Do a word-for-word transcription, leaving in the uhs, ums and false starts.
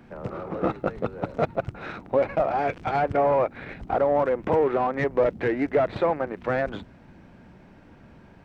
Now, what do you think of that? Well, I, I know I don't want to impose on you, but uh, you got so many friends